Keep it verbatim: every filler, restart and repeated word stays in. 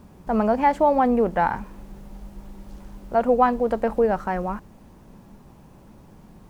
แต่มันก็แค่ช่วงวันหยุดอะแล้วทุกวันกูจะไปคุยกับใครวะ